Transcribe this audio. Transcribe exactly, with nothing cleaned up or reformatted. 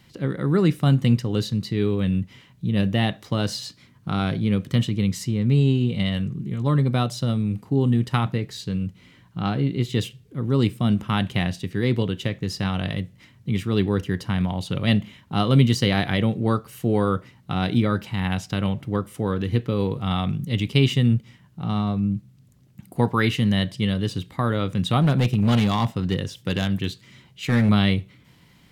a, a really fun thing to listen to. And, you know, that plus, uh, you know, potentially getting C M E and, you know, learning about some cool new topics. And uh, it, it's just a really fun podcast. If you're able to check this out, I I think it's really worth your time also. And uh, let me just say, I, I don't work for uh, ERCast. I don't work for the Hippo um, Education um, Corporation that, you know, this is part of. And so I'm not making money off of this, but I'm just sharing my